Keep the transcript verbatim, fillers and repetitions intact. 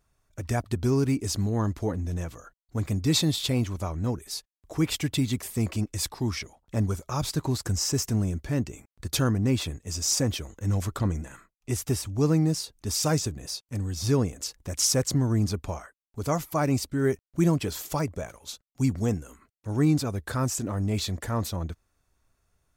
Adaptability is more important than ever. When conditions change without notice, quick strategic thinking is crucial. And with obstacles consistently impending, determination is essential in overcoming them. It's this willingness, decisiveness, and resilience that sets Marines apart. With our fighting spirit, we don't just fight battles, we win them. Marines are the constant our nation counts on to